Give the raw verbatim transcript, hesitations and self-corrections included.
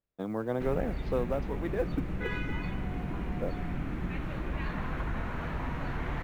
and we're gonna go there. So that's what we did. Yeah.